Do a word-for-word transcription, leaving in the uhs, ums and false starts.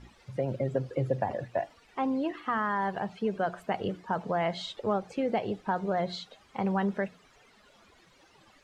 is a is a better fit. And you have a few books that you've published, well, two that you've published, and one for